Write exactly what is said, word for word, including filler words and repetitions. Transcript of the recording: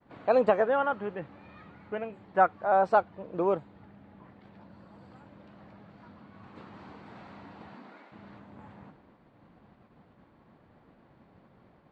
Kan jaketnya mana duitnya? Kuwi nang jak uh, sak dhuwur.